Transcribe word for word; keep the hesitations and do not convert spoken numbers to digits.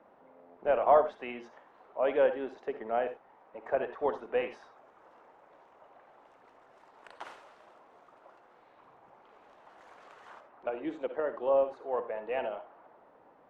Now to harvest these, all you got to do is take your knife and cut it towards the base. Now using a pair of gloves or a bandana,